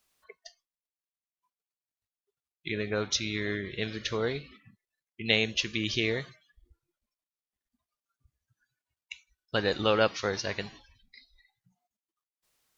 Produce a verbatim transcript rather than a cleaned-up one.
You're gonna go to your inventory. Your name should be here. Let it load up for a second.